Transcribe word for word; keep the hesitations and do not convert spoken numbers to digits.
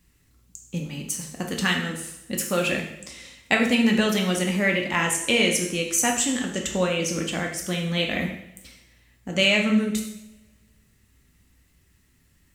inmates at the time of its closure. Everything in the building was inherited as is, with the exception of the toys, which are explained later. They have removed